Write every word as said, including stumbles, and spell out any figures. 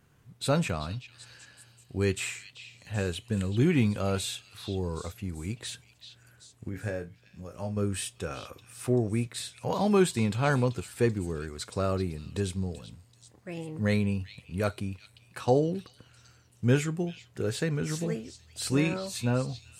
sunshine, which has been eluding us for a few weeks. We've had, what, almost uh, four weeks, almost the entire month of February was cloudy and dismal and Rain. rainy, and yucky, cold, miserable. Did I say miserable? Sleet, Sleet snow. snow.